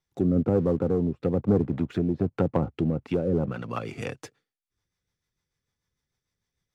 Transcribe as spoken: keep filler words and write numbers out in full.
kunnan taivalta reunustavat merkitykselliset tapahtumat ja elämänvaiheet.